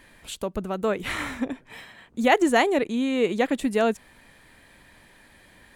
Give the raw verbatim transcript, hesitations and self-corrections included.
Что под водой? Я дизайнер, и я хочу делать